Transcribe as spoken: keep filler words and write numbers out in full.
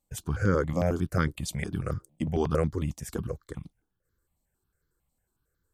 på högvarv i tankesmedjorna i båda de politiska blocken.